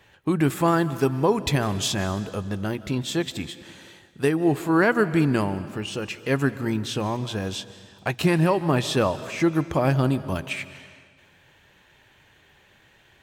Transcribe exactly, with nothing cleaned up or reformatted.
who defined the Motown sound of the nineteen sixties. They will forever be known for such evergreen songs as I Can't Help Myself, Sugar Pie Honey Bunch,